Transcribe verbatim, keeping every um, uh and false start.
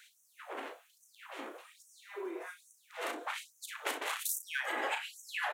Here we have